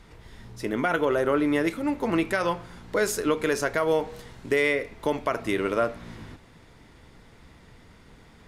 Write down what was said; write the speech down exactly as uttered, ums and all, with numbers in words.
Sin embargo, la aerolínea dijo en un comunicado, pues lo que les acabo de compartir, ¿verdad?